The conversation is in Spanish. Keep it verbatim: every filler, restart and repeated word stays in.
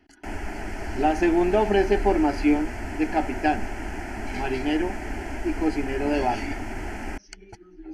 La segunda ofrece formación de capitán, marinero y cocinero de barco.